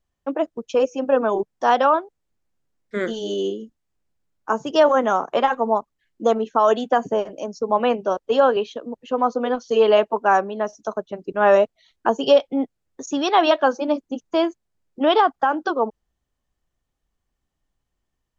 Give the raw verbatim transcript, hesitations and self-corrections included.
siempre escuché y siempre me gustaron. Mm. Y así que bueno, era como de mis favoritas en, en su momento. Te digo que yo, yo más o menos soy de la época de mil novecientos ochenta y nueve. Así que n- si bien había canciones tristes, no era tanto como